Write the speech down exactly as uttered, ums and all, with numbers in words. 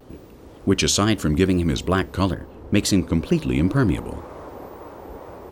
which aside from giving him his black color, makes him completely impermeable.